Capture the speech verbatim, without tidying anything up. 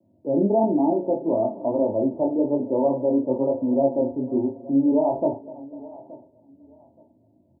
ಎಮ್ರಾನ್ ನಾಯಕತ್ವ ಅವರ ವೈಫಲ್ಯದ ಜವಾಬ್ದಾರಿ ತಗೊಳ್ಳಕ್ ನಿರಾಕರಿಸಿದ್ದು ತೀರಾ ಅಸಹ್ಯ.